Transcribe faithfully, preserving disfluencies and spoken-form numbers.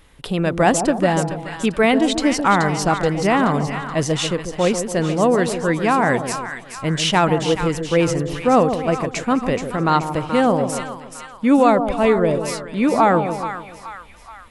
came abreast of them, he brandished his arms up and down, as a ship hoists and lowers her yards, and shouted with his brazen throat like a trumpet from off the hills, "You are pirates! You are..."